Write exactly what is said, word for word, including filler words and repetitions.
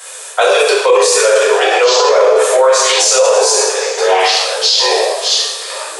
I lived a book that I've been written over by the forest and sills.